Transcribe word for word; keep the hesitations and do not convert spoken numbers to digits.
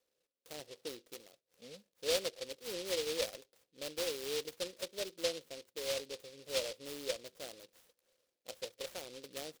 kanske sju timmar. Mm. Vi har nog kommit in i det rejält. Men det är ju liksom ett väldigt långsamt spel. Det presenteras nya mechanics. Alltså efterhand ganska